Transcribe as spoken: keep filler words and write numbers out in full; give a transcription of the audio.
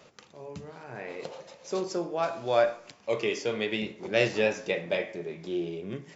alright so so what what okay so maybe let's just get back to the game